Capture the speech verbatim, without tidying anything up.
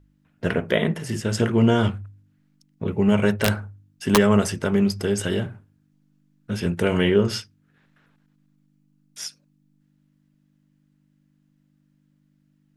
De repente, si se hace alguna, alguna reta, si le llaman así también ustedes allá, así entre amigos.